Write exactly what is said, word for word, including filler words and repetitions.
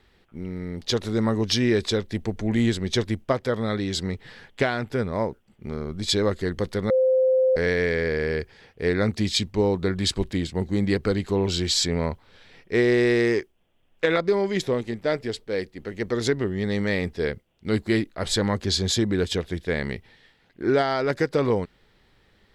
mh, certe demagogie, certi populismi, certi paternalismi. Kant, no, diceva che il paternalismo è, è l'anticipo del dispotismo, quindi è pericolosissimo. E, e l'abbiamo visto anche in tanti aspetti, perché per esempio mi viene in mente, noi qui siamo anche sensibili a certi temi, la, la Catalogna.